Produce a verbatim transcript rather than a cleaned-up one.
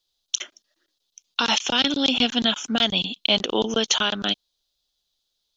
I finally have enough money and all the time I need.